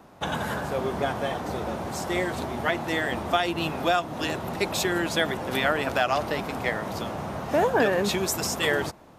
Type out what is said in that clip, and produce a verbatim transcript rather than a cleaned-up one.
So we've got that. So the stairs will be right there, inviting, well-lit, pictures, everything. We already have that all taken care of. So good. Choose the stairs.